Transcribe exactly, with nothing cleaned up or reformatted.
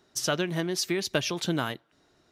Southern Hemisphere special tonight.